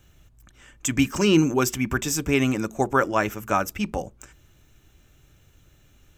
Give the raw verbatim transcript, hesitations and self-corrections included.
To be clean was to be participating in the corporate life of God's people.